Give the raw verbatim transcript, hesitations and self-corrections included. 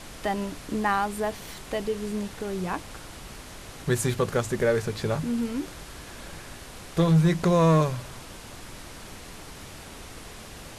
Ten název tedy vznikl jak? Myslíš Podcasty Kraje Vysočina? Mm-hmm. To vzniklo